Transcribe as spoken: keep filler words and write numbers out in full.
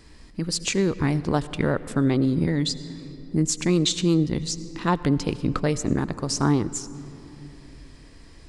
It was true I had left Europe for many years, and strange changes had been taking place in medical science.